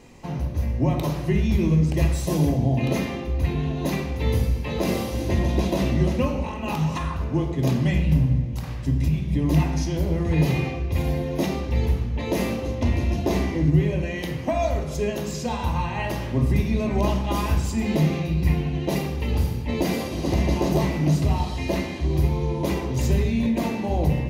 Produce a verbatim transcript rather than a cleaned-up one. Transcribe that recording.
When my feelings get so warm, you know I'm a hard-working man to keep your luxury. It really hurts inside when feeling what I see. I want to stop, say no more.